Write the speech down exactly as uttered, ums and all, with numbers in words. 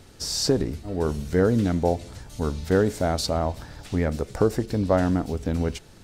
city. We're very nimble, we're very facile, we have the perfect environment within which